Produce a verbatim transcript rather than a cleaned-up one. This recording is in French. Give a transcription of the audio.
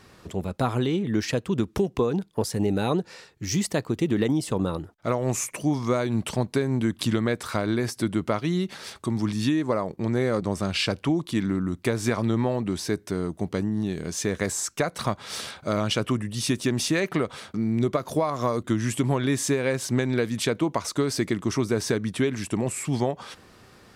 On va parler le château de Pomponne, en Seine-et-Marne, juste à côté de Lagny-sur-Marne. Alors on se trouve à une trentaine de kilomètres à l'est de Paris. Comme vous le disiez, voilà, on est dans un château qui est le, le casernement de cette euh, compagnie C R S quatre, euh, un château du dix-septième siècle. Ne pas croire que justement les C R S mènent la vie de château parce que c'est quelque chose d'assez habituel, justement, souvent.